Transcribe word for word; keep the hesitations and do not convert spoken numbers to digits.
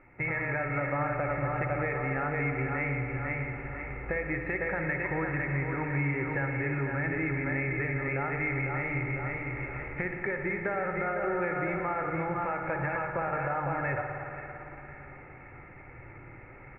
तीन गल ज़बां तक शिकवे दी आंदी भी नहीं, तेरी सिखन ने खोज इतनी डूंगी है चां दिलू वेंदी भी नहीं, दिल लांदी भी नहीं। हिट दीदार दारू है बीमार नूसा का झट पर डाहने